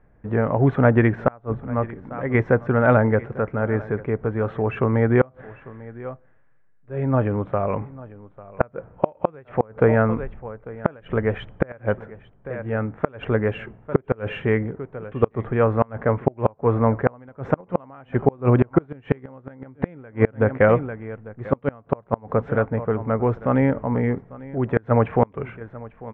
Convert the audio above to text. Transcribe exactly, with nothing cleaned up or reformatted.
A huszonegyedik századnak egész egyszerűen elengedhetetlen részét képezi a social media, de én nagyon utálom. Tehát az egyfajta ilyen felesleges terhet, egy ilyen felesleges kötelesség, tudatot, hogy azzal nekem foglalkoznom kell, aminek aztán ott van a másik oldal, hogy a közönségem az engem tényleg érdekel, viszont olyan tartalmakat szeretnék velük megosztani, ami úgy érzem, hogy fontos.